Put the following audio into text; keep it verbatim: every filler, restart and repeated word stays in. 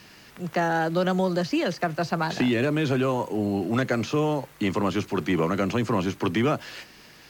que dona molt de sí els caps de setmana. Sí, era més allò, una cançó i informació esportiva, una cançó i informació esportiva.